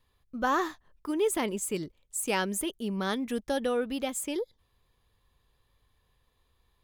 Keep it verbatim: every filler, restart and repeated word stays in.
বাহ! কোনে জানিছিল শ্যাম যে ইমান দ্ৰুত দৌৰবিদ আছিল?